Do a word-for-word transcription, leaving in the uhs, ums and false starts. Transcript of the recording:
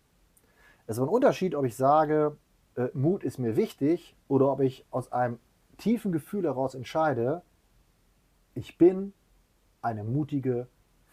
Es ist aber ein Unterschied, ob ich sage, äh, Mut ist mir wichtig oder ob ich aus einem tiefen Gefühl heraus entscheide, ich bin eine mutige